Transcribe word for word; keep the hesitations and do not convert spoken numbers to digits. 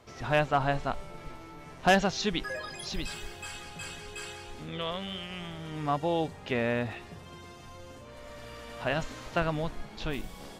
速さ速さ速さ守備守備うーん魔法系速さがもうちょい